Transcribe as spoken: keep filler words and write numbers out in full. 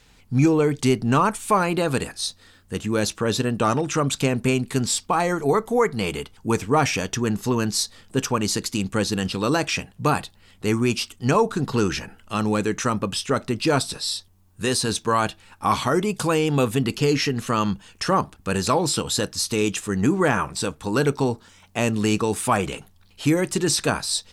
Mueller did not find evidence that U S President Donald Trump's campaign conspired or coordinated with Russia to influence the twenty sixteen presidential election, but they reached no conclusion on whether Trump obstructed justice. This has brought a hearty claim of vindication from Trump, but has also set the stage for new rounds of political and legal fighting. Here to discuss